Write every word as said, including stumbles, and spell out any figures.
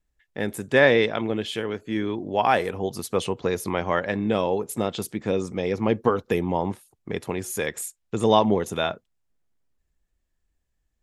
And today I'm going to share with you why it holds a special place in my heart. And no, it's not just because May is my birthday month, May twenty-sixth. There's a lot more to that.